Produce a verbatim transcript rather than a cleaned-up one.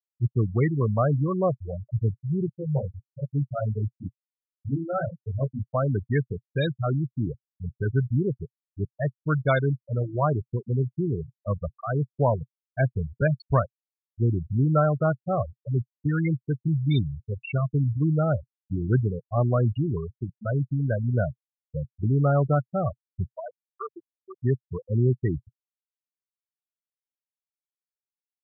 It's a way to remind your loved one of a beautiful moment every time they speak. Blue Nile can help you find the gift that says how you feel and says it beautifully, with expert guidance and a wide assortment of jewelry of the highest quality at the best price. Go to Blue Nile dot com and experience the convenience of shopping Blue Nile, the original online jeweler since nineteen ninety-nine. That's Blue Nile dot com to find the perfect gift for any occasion.